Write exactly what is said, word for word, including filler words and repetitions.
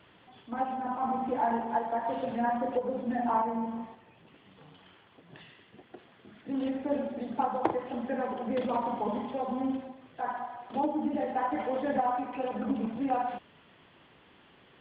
mať na pamäti aj, aj takéto nejaké podobné aj pri niektorých prípadoch, keď som teraz uviedla tú požičovňu, tak môžu byť aj také požiadavky, ktoré budú vyplývať